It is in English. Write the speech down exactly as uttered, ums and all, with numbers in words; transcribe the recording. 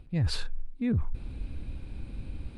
Yes, you.